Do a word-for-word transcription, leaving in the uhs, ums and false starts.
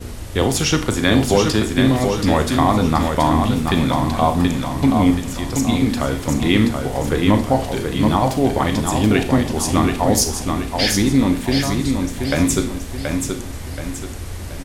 Der russische Präsident wollte immer neutrale Nachbarn wie Finnland haben und nun passiert das Gegenteil von dem, worauf er immer pochte. Die NATO weitet sich in Richtung Russland aus. Schweden und Finnland Grenze, Grenze, Grenze.